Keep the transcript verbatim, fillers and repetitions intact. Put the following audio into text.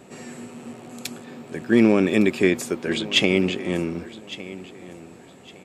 The green one indicates that there's a change in